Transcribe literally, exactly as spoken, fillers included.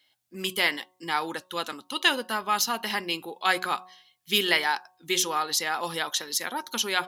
miten nämä uudet tuotannot toteutetaan, vaan saa tehdä niin kuin aika villejä visuaalisia ohjauksellisia ratkaisuja,